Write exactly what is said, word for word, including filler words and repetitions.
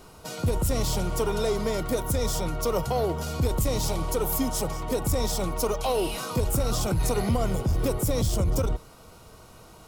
Pay attention to the layman, pay attention to the whole, pay attention to the future, pay attention to the old, pay attention to the money, pay attention to the